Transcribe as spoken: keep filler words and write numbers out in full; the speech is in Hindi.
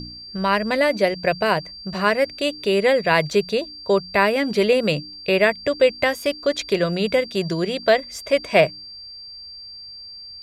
मार्मला जलप्रपात भारत के केरल राज्य के कोट्टायम जिले में एराट्टुपेट्टा से कुछ किलोमीटर की दूरी पर स्थित है।